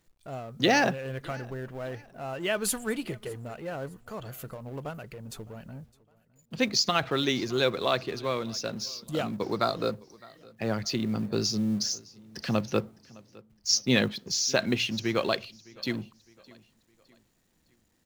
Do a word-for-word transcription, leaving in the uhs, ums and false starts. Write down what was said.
Um, yeah. In a, in a kind yeah. of weird way. Uh, yeah, it was a really good game. That. Yeah, I've, God, I've forgotten all about that game until right now. I think Sniper Elite is a little bit like it as well in a sense. Yeah. Um, but without the A R team members and the kind of the, you know, set missions. We got like do